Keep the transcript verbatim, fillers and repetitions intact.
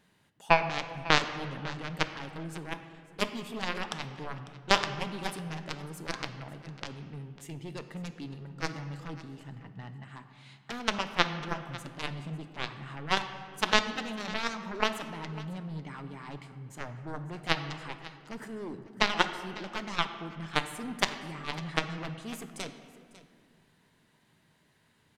พอมาถึง เอส พี เนี่ยมันย้อนกลับไปก็รู้สึกว่า เอส พี ที่แล้วเราอ่านดวงเราอ่านได้ดีก็จริงนะแต่เรารู้สึกว่าอ่านน้อยเกินไปนิดนึงสิ่งที่เกิดขึ้นในปีนี้มันก็ยังไม่ค่อยดีขนาดนั้นนะคะเรามาฟังดวงของสัปดาห์นี้กันดีกว่านะคะว่าสัปดาห์นี้เป็นยังไงบ้างเพราะว่าสัปดาห์นี้เนี่ยมีดาวย้ายถึงสองดวงด้วยกันนะคะก็คือดาวอาทิตย์แล้วก็ดาวพุธนะคะซึ่งจะย้ายนะคะในวันที่สิบเจ็ด